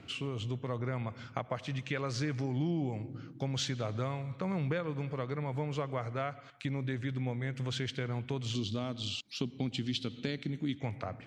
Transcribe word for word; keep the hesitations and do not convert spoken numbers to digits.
pessoas do programa, a partir de que elas evoluam como cidadão. Então é um belo de um programa, vamos aguardar que no devido momento vocês terão todos os dados sob o ponto de vista técnico e contábil.